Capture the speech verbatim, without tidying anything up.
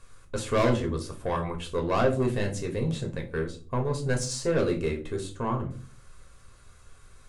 Astrology was the form which the lively fancy of ancient thinkers almost necessarily gave to astronomy.